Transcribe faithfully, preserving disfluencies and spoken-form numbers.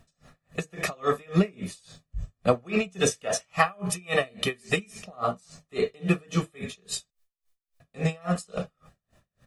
is the color of their leaves. Now we need to discuss how D N A gives these plants their individual features. And the answer,